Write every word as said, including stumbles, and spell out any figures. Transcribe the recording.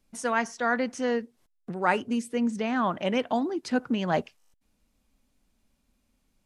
So I started to write these things down, and it only took me like